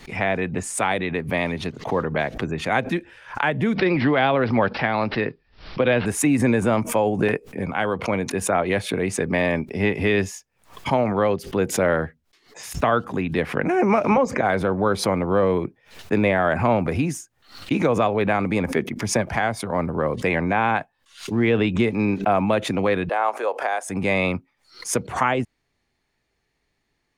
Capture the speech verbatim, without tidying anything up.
had a decided advantage at the quarterback position. I do, I do think Drew Aller is more talented, but as the season is unfolded, and Ira pointed this out yesterday, he said, man, his home road splits are starkly different. Most guys are worse on the road than they are at home, but he's he goes all the way down to being a fifty percent passer on the road. They are not really getting uh, much in the way of the downfield passing game. Surprising